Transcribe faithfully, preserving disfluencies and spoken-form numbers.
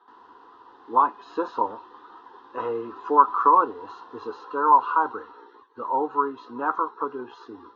Like Sissel, a Phorcroides is a sterile hybrid. The ovaries never produce seed.